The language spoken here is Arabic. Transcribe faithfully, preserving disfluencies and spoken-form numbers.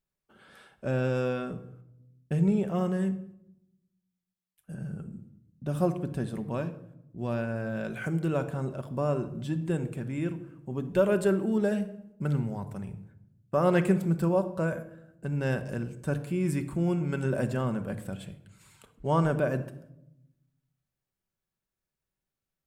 أه هني أنا أه دخلت بالتجربة، والحمد لله كان الإقبال جدا كبير وبالدرجة الأولى من المواطنين. فأنا كنت متوقع أن التركيز يكون من الأجانب أكثر شيء. وأنا بعد